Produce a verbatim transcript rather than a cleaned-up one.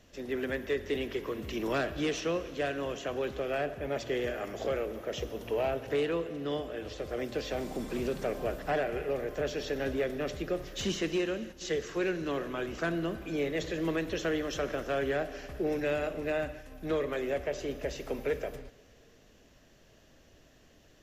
Indiscutiblemente tienen que continuar y eso ya no se ha vuelto a dar, además que a lo mejor algún caso puntual, pero no, los tratamientos se han cumplido tal cual. Ahora, los retrasos en el diagnóstico sí se dieron, se fueron normalizando y en estos momentos habíamos alcanzado ya una, una normalidad casi, casi completa.